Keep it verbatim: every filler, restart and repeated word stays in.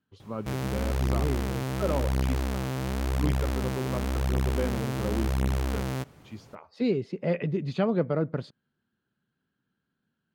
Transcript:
personaggio diverso, però ci sta. Lui interpretato molto bene contro la Will Smith, ci sta. Sì, sì, eh, diciamo che però il personaggio